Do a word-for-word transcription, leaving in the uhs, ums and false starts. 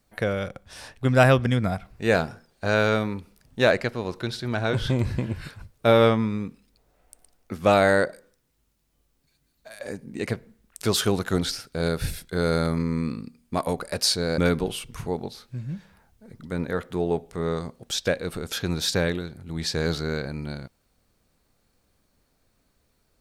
Ik, uh, ik ben daar heel benieuwd naar. Ja, um, ja, ik heb wel wat kunst in mijn huis. um, waar... Uh, ik heb veel schilderkunst, uh, f- um, maar ook etsen, meubels bijvoorbeeld. Mm-hmm. Ik ben erg dol op, uh, op stij- uh, verschillende stijlen, Louis Seize en... Uh,